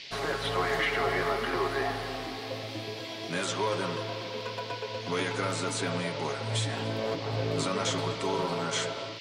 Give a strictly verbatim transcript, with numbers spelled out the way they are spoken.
Слідство, якщо гинуть люди. Не згоден, бо якраз за це ми і боремося. За нашу культуру, наш